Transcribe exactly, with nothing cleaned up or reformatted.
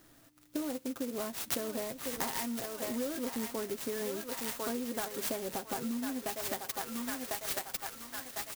So I think we left Joe there. I, I'm really looking forward to hearing what he's about to say about that moment of excess.